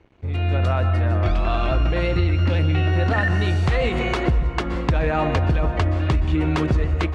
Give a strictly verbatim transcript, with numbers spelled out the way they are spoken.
राजा मेरी कहीं रानी गया मतलब दिखी मुझे।